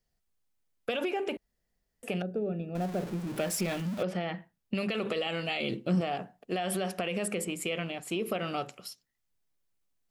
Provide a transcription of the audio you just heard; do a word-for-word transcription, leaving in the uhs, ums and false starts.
Pero fíjate que no tuvo ninguna participación, o sea, nunca lo pelaron a él, o sea, las, las parejas que se hicieron y así fueron otros.